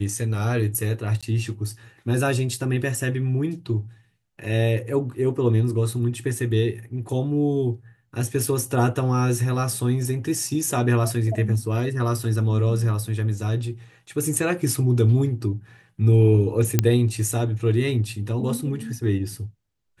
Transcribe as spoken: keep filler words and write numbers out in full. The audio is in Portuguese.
cenário, etc, artísticos, mas a gente também percebe muito, é, eu, eu pelo menos gosto muito de perceber em como as pessoas tratam as relações entre si, sabe? Relações interpessoais, relações amorosas, relações de amizade. Tipo assim, será que isso muda muito no Ocidente, sabe? Pro Oriente? Então eu gosto muito de perceber isso.